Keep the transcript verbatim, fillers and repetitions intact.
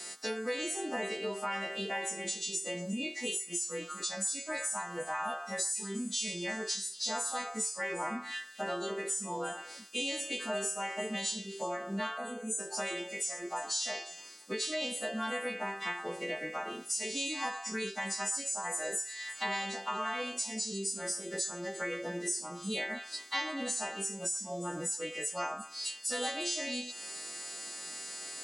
The reason though that you'll find that eBags have introduced their new piece this week, which I'm super excited about, their Slim Junior, which is just like this grey one, but a little bit smaller, is because, like they've mentioned before, not every piece of clothing fits everybody's shape, which means that not every backpack will fit everybody. So here you have three fantastic sizes, and I tend to use mostly between the three of them this one here, and I'm going to start using the small one this week as well. So let me show you